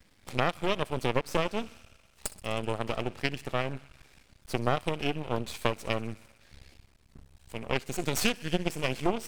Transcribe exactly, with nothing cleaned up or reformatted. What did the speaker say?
nachhören auf unserer Webseite. Ähm, da haben wir alle Predigtreihen zum Nachhören eben. Und falls einem von euch das interessiert, wie ging das denn eigentlich los?